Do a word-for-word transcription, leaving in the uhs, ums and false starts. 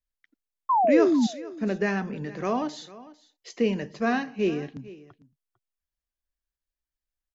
Rjochts fan 'e dame yn it rôs steane twa hearen.